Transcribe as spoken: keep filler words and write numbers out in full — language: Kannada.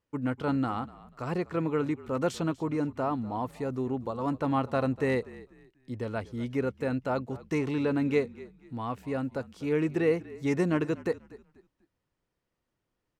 ನಟರನ್ನ ಕಾರ್ಯಕ್ರಮಗಳಲ್ಲಿ ಪ್ರದರ್ಶನ ಕೊಡಿ ಅಂತ ಮಾಫಿಯಾದವ್ರು ಬಲವಂತ ಮಾಡ್ತಾರಂತೆ. ಇದೆಲ್ಲ ಹೀಗಿರತ್ತೆ ಅಂತ ಗೊತ್ತೇ ಇರ್ಲಿಲ್ಲ ನಂಗೆ. ಮಾಫಿಯಾ ಅಂತ ಕೇಳಿದ್ರೆ ಎದೆ ನಡ್ಗತ್ತೆ.